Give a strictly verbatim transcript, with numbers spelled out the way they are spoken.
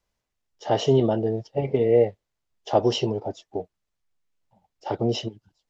자신이 만드는 세계에 자부심을 가지고 자긍심을 가지고